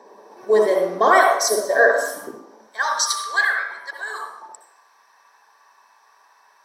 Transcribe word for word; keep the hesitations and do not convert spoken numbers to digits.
within miles of the Earth and almost